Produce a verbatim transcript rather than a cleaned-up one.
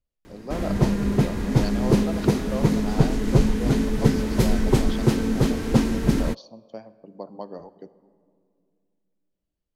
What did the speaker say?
والله لأ، يعني هو اللي أنا خدته دوّة أنا عارف اللي هو متخصص يعني بس عشان أنا أنت أصلًا فاهم في البرمجة أو كده.